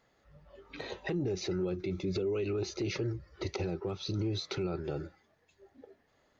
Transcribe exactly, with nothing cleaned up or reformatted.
Henderson went into the railway station to telegraph the news to London.